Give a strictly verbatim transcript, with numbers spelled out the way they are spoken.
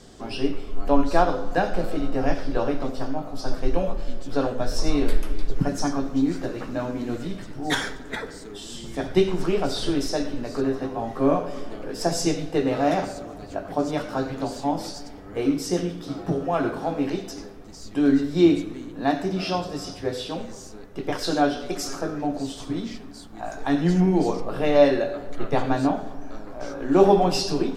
dans le cadre d'un café littéraire qui leur est entièrement consacré. Donc, nous allons passer euh, près de cinquante minutes avec Naomi Novik pour faire découvrir à ceux et celles qui ne la connaîtraient pas encore euh, sa série Téméraire, la première traduite en France, et une série qui, pour moi, a le grand mérite de lier l'intelligence des situations, des personnages extrêmement construits, euh, un humour réel et permanent, euh, le roman historique,